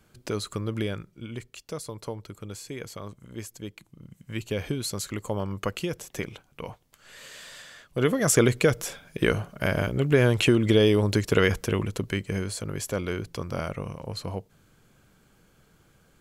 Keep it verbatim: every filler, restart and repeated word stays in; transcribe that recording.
Och så kunde det bli en lykta som tomten kunde se, så han visste vilka hus han skulle komma med paket till då. Och det var ganska lyckat ju. Eh, nu blev det en kul grej och hon tyckte det var jätteroligt att bygga husen och vi ställde ut dem där och, och så hopp.